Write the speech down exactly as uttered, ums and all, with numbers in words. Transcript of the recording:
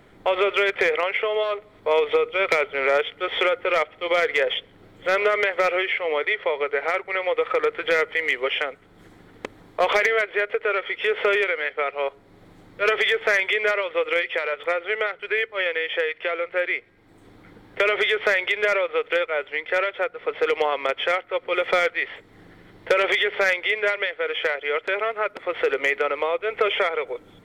آزادراه تهران شمال و آزادراه قزوین رشت به صورت رفت و برگشت. ضمن محورهای شمالی فاقد هر گونه مداخلات جوی می باشند. آخرین وضعیت ترافیکی سایر محورها: ترافیک سنگین در آزادراه کرج قزوین محدوده پایانه شهید کلانتری. ترافیک سنگین در آزادراه قزوین کرج حد فاصله محمد شهر تا پل فردیس. ترافیک سنگین در محور شهریار تهران حد فاصله میدان معادن تا شهر قدس.